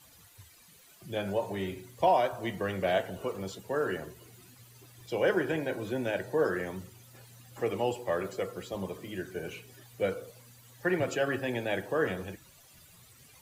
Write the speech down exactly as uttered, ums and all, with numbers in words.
then what we caught, we'd bring back and put in this aquarium. So everything that was in that aquarium, for the most part, except for some of the feeder fish, but pretty much everything in that aquarium had